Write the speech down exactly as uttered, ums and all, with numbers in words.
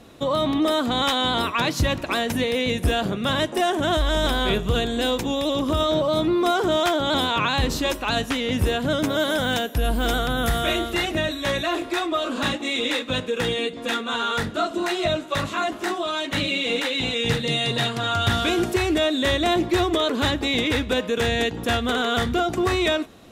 وأمها عاشت عزيزة ما تهان، في ظل أبوها وأمها عاشت عزيزة ما تهان. بنتنا الليلة قمر هدي بدر التمام، تضوي الفرحة ثواني ليلها. بنتنا الليلة قمر هدي بدر التمام، تضوي الفرحة